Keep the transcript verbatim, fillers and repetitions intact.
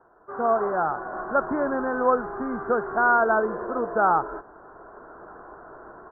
La tiene en el bolsillo, ya la disfruta.